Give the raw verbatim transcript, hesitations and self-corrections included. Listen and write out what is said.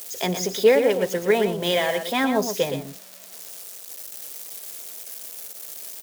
and secured it with a ring made out of camel skin.